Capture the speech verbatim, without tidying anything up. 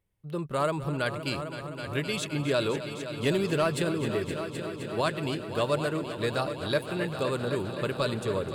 శతాబ్దం ప్రారంభం నాటికి బ్రిటిష్ ఇండియాలో ఎనిమిది రాజ్యాలు ఉండేవి, వాటిని గవర్నరు లేదా లెఫ్టినెంట్ గవర్నరు పరిపాలించేవారు.